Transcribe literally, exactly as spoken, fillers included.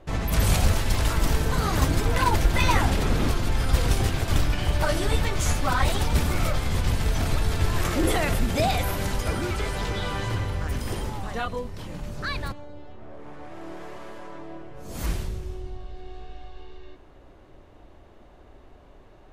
Double kill. I'm up.